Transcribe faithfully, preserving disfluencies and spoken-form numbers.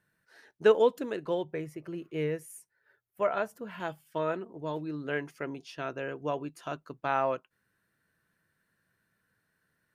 The ultimate goal basically is for us to have fun while we learn from each other, while we talk about